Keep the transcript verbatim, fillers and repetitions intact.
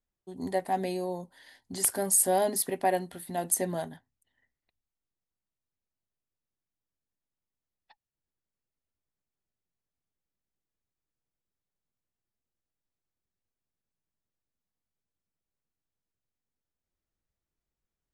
Ainda tá meio descansando, se preparando pro final de semana.